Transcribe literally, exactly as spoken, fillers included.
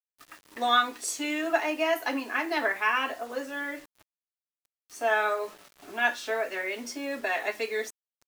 long tube, I guess. I mean, I've never had a lizard, so I'm not sure what they're into, but I figure